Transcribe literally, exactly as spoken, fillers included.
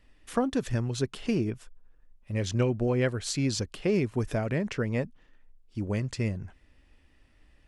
In front of him was a cave, and as no boy ever sees a cave without entering it, he went in.